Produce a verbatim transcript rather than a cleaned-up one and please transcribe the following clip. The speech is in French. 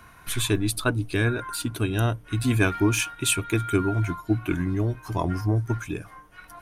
Socialiste radical, citoyen et divers gauche et sur quelques bancs du groupe de l'Union pour un mouvement populaire.